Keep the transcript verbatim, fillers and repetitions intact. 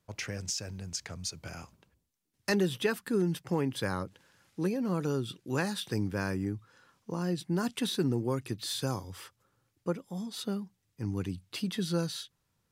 how transcendence comes about. And as Jeff Koons points out, Leonardo's lasting value lies not just in the work itself, but also in what he teaches us